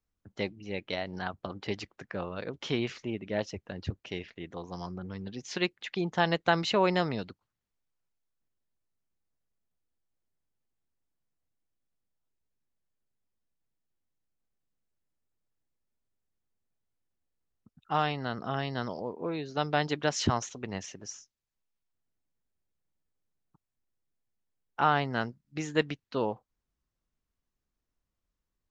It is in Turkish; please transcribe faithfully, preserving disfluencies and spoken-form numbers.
Tek bir şey yani ne yapalım çocuktuk ama. Keyifliydi gerçekten çok keyifliydi o zamanların oyunları. Sürekli çünkü internetten bir şey oynamıyorduk. Aynen aynen o, o yüzden bence biraz şanslı bir nesiliz. Aynen bizde bitti o.